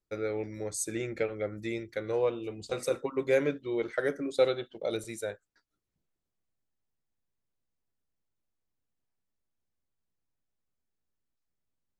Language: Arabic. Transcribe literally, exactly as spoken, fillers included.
والممثلين كانوا جامدين، كان هو المسلسل كله جامد، والحاجات القصيرة دي بتبقى لذيذة يعني.